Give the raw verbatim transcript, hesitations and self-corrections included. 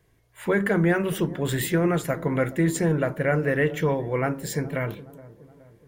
Fue cambiando su posición hasta convertirse en lateral derecho o volante central.